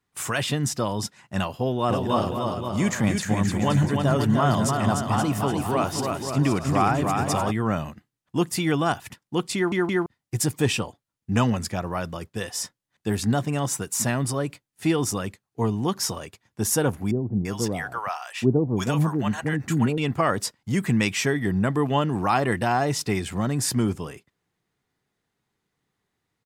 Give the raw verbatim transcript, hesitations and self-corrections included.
fresh installs, and a whole lot of love, you transformed one hundred thousand miles and a body full of rust into a drive that's all your own. Look to your left. Look to your rear. It's official. No one's got a ride like this. There's nothing else that sounds like, feels like, or looks like the set of wheels in your garage. With over, With over one hundred twenty million parts, you can make sure your number one ride or die stays running smoothly.